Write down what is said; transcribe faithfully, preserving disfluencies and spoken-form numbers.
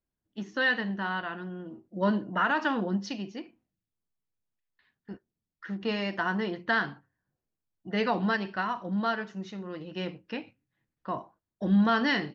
있어야 된다라는 원, 말하자면 원칙이지? 그, 그게 나는 일단 내가 엄마니까 엄마를 중심으로 얘기해 볼게. 그러니까 엄마는